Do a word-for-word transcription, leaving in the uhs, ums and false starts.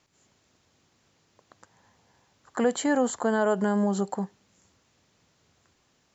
включи русскую народную музыку